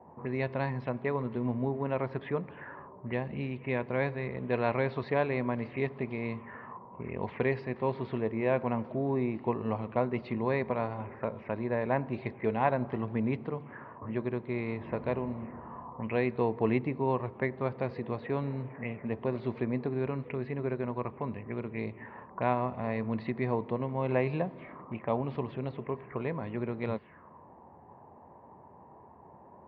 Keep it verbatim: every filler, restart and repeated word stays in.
días atrás en Santiago, donde tuvimos muy buena recepción, ya, y que a través de, de las redes sociales manifieste que, que ofrece toda su solidaridad con Ancud y con los alcaldes de Chiloé para sa salir adelante y gestionar ante los ministros. Yo creo que sacar un, un rédito político respecto a esta situación, eh, después del sufrimiento que tuvieron nuestros vecinos, creo que no corresponde. Yo creo que cada eh, municipio es autónomo en la isla y cada uno soluciona sus propios problemas. Yo creo que la